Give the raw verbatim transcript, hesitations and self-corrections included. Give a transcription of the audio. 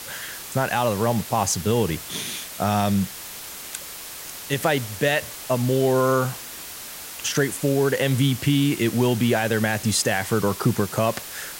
it's not out of the realm of possibility. Um, if I bet a more straightforward M V P, it will be either Matthew Stafford or Cooper Kupp.